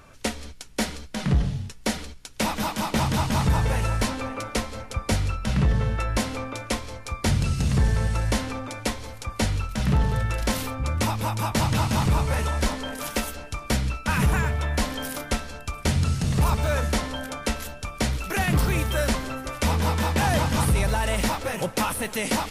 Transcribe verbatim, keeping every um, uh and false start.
Och passet är